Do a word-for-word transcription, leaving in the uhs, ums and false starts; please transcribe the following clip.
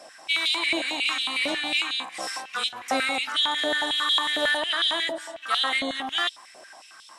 Gittiler gelme